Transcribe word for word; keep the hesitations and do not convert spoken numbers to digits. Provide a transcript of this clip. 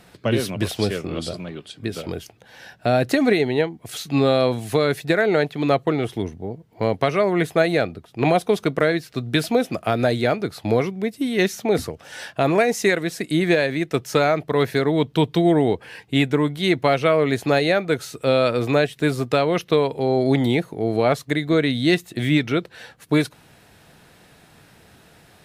полезно, Бес, бессмысленно, все осознают. Да, бессмысленно. Да. Тем временем в, в Федеральную антимонопольную службу пожаловались на Яндекс. Но московское правительство тут бессмысленно, а на Яндекс, может быть, и есть смысл. Онлайн-сервисы Иви, Авито, Циан, Профи.ру, Тутуру и другие пожаловались на Яндекс, значит, из-за того, что у них, у вас, Григорий, есть виджет в поиск